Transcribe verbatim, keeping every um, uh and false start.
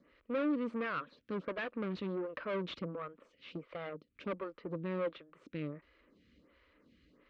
"No, it is not, though for that matter you encouraged him once," she said, troubled to the verge of despair.